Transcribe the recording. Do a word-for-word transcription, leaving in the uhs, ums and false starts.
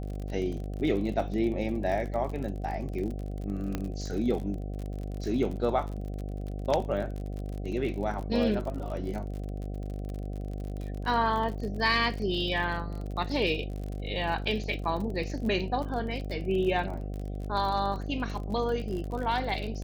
Thì ví dụ như tập gym em đã có cái nền tảng, kiểu, ừm, sử dụng sử dụng cơ bắp tốt rồi á, thì cái việc qua học bơi nó Ừm. có lợi gì hông? Ờ, thực ra thì, ờ, có thể, ờ, em sẽ có một cái sức bền tốt hơn ấy, tại vì, ờ, Rồi. ờ, khi mà học bơi thì cốt lõi là em